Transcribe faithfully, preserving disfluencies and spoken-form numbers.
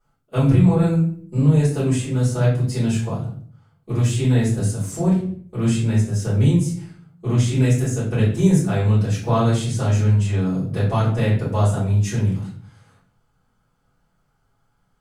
În primul rând, nu este rușine să ai puțină școală. Rușine este să furi, rușine este să minți, rușine este să pretinzi că ai multă școală și să ajungi departe pe baza minciunilor.